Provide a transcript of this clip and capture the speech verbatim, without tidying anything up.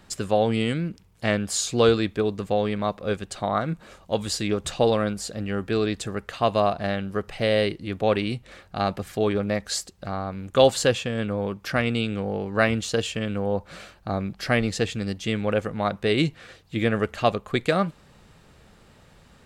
the volume and slowly build the volume up over time. Obviously, your tolerance and your ability to recover and repair your body uh, before your next um, golf session or training or range session or um, training session in the gym, whatever it might be, you're going to recover quicker.